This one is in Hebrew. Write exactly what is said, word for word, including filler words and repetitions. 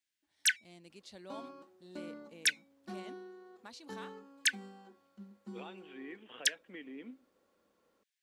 נגיד שלום ל... כן? מה שמך? רן זיו, חיית מילים.